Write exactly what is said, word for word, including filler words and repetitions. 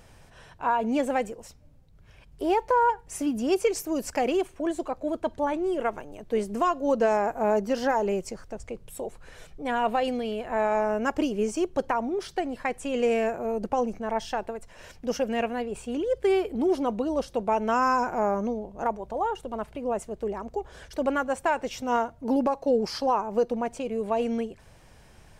не заводилось. Это свидетельствует скорее в пользу какого-то планирования. То есть два года э, держали этих, так сказать, псов э, войны э, на привязи, потому что не хотели э, дополнительно расшатывать душевное равновесие элиты. Нужно было, чтобы она э, ну, работала, чтобы она впряглась в эту лямку, чтобы она достаточно глубоко ушла в эту материю войны.